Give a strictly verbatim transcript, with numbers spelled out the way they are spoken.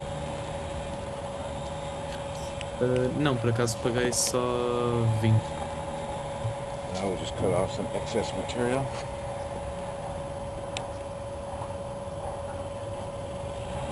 Uh, não, por acaso paguei só vinte. Now we'll just cut off some excess material.